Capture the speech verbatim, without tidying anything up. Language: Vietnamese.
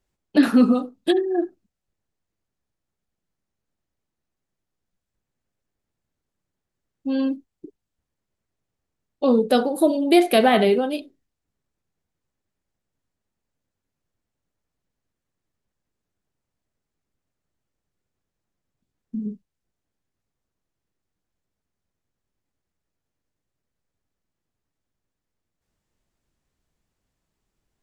Ừ, ừ tớ cũng không biết cái bài đấy luôn ý. Ừ.